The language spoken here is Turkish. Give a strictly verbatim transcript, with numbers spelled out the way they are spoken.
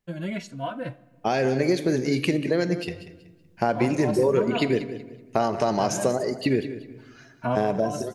Öne geçtim abi. Hayır, öne geçmedin. İlkini bilemedin ki. Ha, Abi bildin, doğru. Aslan'a iki bir. Tamam tamam, he? Aslan'a iki bir. Ha, Tamam ben seni, As